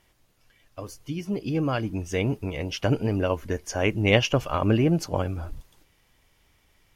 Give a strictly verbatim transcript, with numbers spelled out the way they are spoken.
Aus diesen ehemaligen Senken entstanden im Laufe der Zeit nährstoffarme Lebensräume.